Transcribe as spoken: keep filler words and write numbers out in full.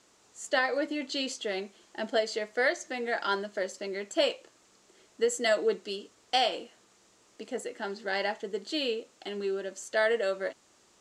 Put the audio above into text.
Start with your G string and place your first finger on the first finger tape. This note would be A, because it comes right after the G, and we would have started over.